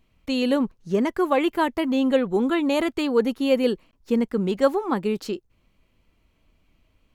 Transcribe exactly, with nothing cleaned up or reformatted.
யிலும் எனக்கு வழிகாட்ட நீங்கள் உங்கள் நேரத்தை ஒதுக்கியதில் எனக்கு மிகவும் மகிழ்ச்சி.